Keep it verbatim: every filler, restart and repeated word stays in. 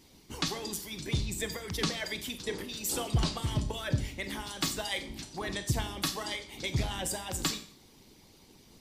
Rosary bees and Virgin Mary keep the peace on my mind, but in hindsight, when the time's right, in God's eyes, he